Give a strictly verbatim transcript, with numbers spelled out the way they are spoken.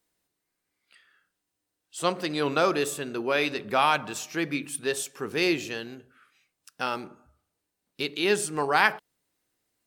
Something you'll notice in the way that God distributes this provision, um, it is miraculous.